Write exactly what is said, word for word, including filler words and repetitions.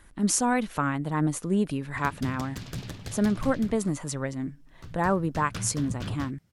I'm sorry to find that I must leave you for half an hour. Some important business has arisen, but I will be back as soon as I can.